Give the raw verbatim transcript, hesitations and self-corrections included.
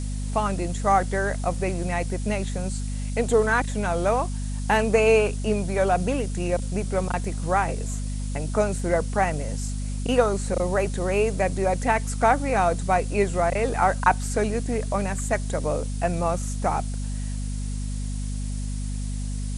founding charter of the United Nations, international law, and the inviolability of diplomatic rights and consular premise. It also reiterated that the attacks carried out by Israel are absolutely unacceptable and must stop.